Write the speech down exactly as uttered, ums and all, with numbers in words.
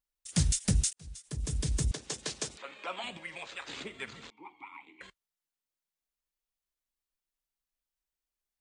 Je me demande où ils vont chercher des histoires pareilles.